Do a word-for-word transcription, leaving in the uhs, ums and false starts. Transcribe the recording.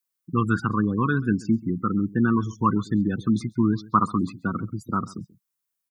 Los desarrolladores del sitio permiten a los usuarios enviar solicitudes para solicitar registrarse.